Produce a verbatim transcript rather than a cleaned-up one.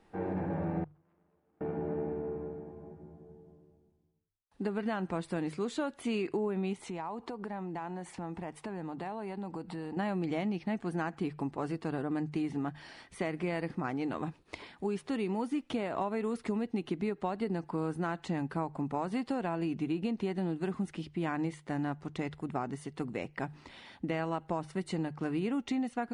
Dobar dan, poštovani slušalci. U emisiji Autogram danas vam predstavljamo delo jednog od najomiljenijih, najpoznatijih kompozitora romantizma, Sergeja Rahmanjinova. U istoriji muzike ovaj ruski umetnik je bio podjednako značajan kao kompozitor, ali i dirigent, jedan od vrhunskih pijanista na početku dvadesetog veka. Dela posvećena klaviru čine svakako